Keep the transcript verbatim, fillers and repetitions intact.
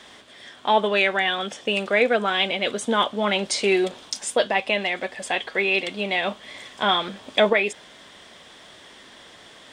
all the way around the engraver line, and it was not wanting to slip back in there because I'd created, you know, um, a raised